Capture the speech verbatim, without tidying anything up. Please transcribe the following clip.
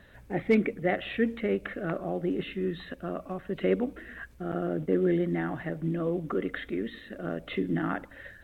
I think that should take uh, all the issues uh, off the table. Uh, they really now have no good excuse uh, to not